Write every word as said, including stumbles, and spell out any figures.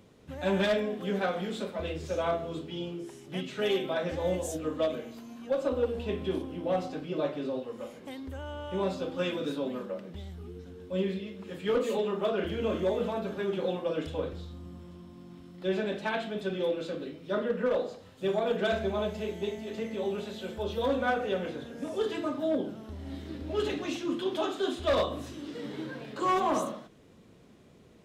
And then you have Yusuf alayhi salam, who's being betrayed by his own older brothers. What's a little kid do? He wants to be like his older brothers. He wants to play with his older brothers. When you, if you're the older brother, you know you always want to play with your older brother's toys. There's an attachment to the older sibling. Younger girls, they want to dress, they want to take, they, take the older sister's clothes. You're always mad at the younger sister. You always take my clothes. You always take my shoes. Don't touch this stuff. God.